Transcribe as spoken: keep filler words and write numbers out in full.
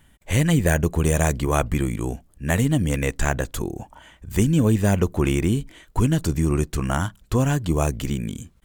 Hena ithandũkũ rĩa rangi wa mbirũirũ na rĩna mĩena ĩtandatũ. Thĩinĩ wa ithandũkũ rĩrĩ kwĩna tũthiũrũrĩ tũna twa rangi wa ngirini.